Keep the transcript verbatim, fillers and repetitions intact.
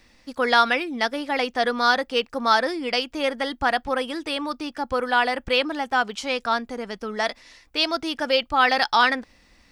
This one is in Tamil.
கொள்ளாமல் நகைகளை தருமாறு கேட்குமாறு இடைத்தேர்தல் பரப்புரையில் தேமுதிக பொருளாளர் பிரேமலதா விஜயகாந்த் தெரிவித்துள்ளார். தேமுதிக வேட்பாளர் ஆனந்த்